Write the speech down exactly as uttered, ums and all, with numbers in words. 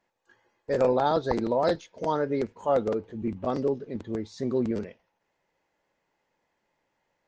It allows a large quantity of cargo to be bundled into a single unit.